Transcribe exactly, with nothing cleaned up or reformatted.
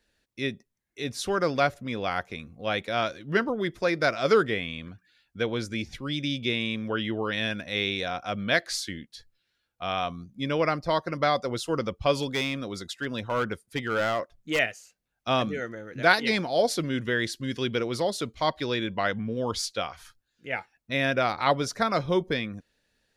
it it sort of left me lacking. Like, uh, remember we played that other game that was the three D game where you were in a uh, a mech suit. Um, you know what I'm talking about? That was sort of the puzzle game that was extremely hard to figure out. Yes. Um, I do remember that. That yeah. game also moved very smoothly, but it was also populated by more stuff. Yeah. And uh, I was kind of hoping